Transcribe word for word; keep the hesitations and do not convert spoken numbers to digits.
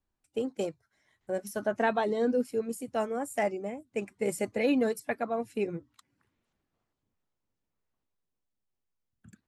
Tem tempo. Quando a pessoa tá trabalhando, o filme se torna uma série, né? Tem que ter ser três noites para acabar um filme.